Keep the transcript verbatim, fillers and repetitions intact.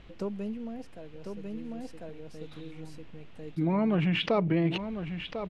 Tô bem demais, cara. Tô bem demais, cara. Graças a Deus, não sei como é que tá aí. Mano, a gente tá bem aqui. Mano, a gente tá